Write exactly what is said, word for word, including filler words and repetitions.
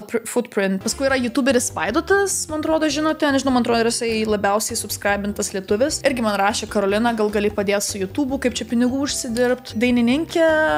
footprint. Paskui yra YouTuberis Vaidotas, man atrodo, žinote, nežinau, man atrodo, jisai labiausiai subscribintas lietuvis. Irgi man rašė, Karolina, gal gali padėti su YouTube'u, kaip čia pinigų užsidirbt. Dainininkė